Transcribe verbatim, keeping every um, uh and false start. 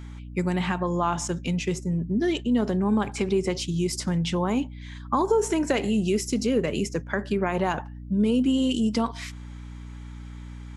You're going to have a loss of interest in the, you know, the normal activities that you used to enjoy. All those things that you used to do that used to perk you right up. Maybe you don't